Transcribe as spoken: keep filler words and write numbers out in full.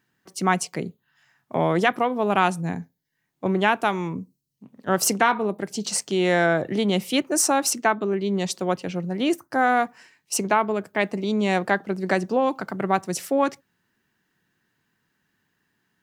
тематикой. Я пробовала разное. У меня там всегда была практически линия фитнеса, всегда была линия, что вот я журналистка, всегда была какая-то линия, как продвигать блог, как обрабатывать фотки.